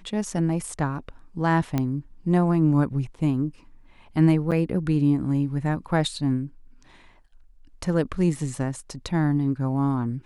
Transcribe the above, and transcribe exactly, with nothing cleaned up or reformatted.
Just and they stop, laughing, knowing what we think, and they wait obediently without question till it pleases us to turn and go on.